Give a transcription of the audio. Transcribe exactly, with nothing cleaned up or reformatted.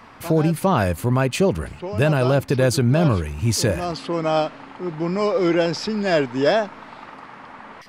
forty-five for my children. Then I left it as a memory, he said.